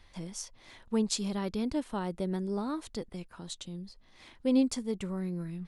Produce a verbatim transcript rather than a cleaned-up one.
When she had identified them and laughed at their costumes, went into the drawing room.